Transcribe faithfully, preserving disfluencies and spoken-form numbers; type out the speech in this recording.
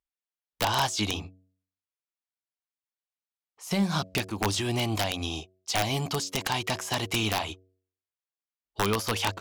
ダージリン。せんはっぴゃくごじゅうねんだいに茶園として開拓されて以来、およそひゃく